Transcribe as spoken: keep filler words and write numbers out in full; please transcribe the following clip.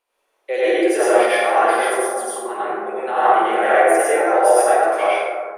Er legte seine Spargelschürze zusammen und nahm die Geigenzähne aus seiner Tasche.